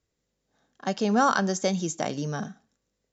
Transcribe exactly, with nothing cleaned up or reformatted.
I can well understand his dilemma